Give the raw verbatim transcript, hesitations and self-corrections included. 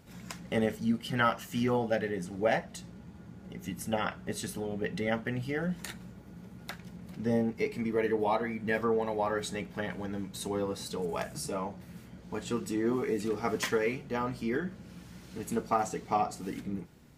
And if you cannot feel that it is wet, if it's not, it's just a little bit damp in here, then it can be ready to water. You never want to water a snake plant when the soil is still wet. So what you'll do is you'll have a tray down here. It's in a plastic pot so that you can